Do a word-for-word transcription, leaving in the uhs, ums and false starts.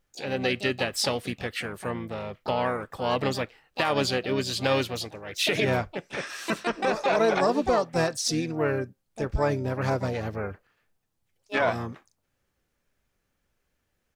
And then they did that selfie picture from the bar or club, and I was like, that was it. It was his nose wasn't the right shape. Yeah. What I love about that scene where they're playing Never Have I Ever. Yeah. Um,